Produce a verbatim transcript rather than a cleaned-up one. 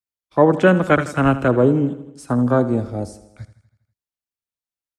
Ховоржаанд гарах санаатай баян сангаагийнхаас